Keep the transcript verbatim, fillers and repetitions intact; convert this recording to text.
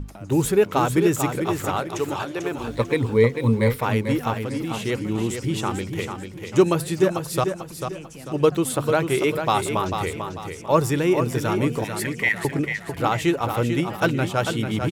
दूसरे काबिल जिक्र अफराद जो मोहल्ले में मुंतकिल हुए उनमें फायदी आफरीदी शेख यूनुस भी शामिल थे, जो मस्जिद अक्सा कुब्बतुस सखरा के एक पासबान थे, और जिला इंतजामी कौंसिल के रुकन राशिद अफंदी अल नशाशीबी भी